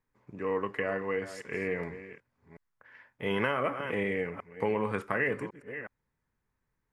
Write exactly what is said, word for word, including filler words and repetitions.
Yo lo que hago es, eh, eh, nada, eh, pongo los espaguetis.